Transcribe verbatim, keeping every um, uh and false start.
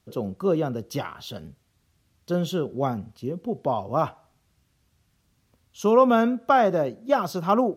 种各样的假神，真是晚节不保啊！所罗门拜的亚斯他路